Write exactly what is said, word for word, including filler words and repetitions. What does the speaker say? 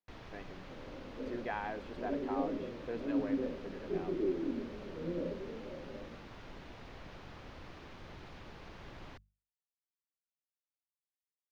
Thinking, two guys just out of college. There's no way they figured it out.